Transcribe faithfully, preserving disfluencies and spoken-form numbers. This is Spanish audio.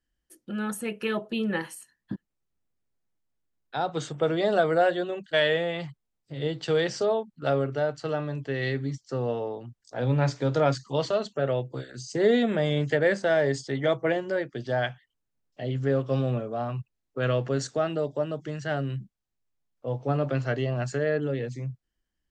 No sé qué opinas. Ah, pues súper bien, la verdad, yo nunca he, he hecho eso, la verdad solamente he visto algunas que otras cosas, pero pues sí, me interesa, este, yo aprendo y pues ya ahí veo cómo me va. Pero pues, ¿cuándo, cuándo piensan o cuándo pensarían hacerlo y así?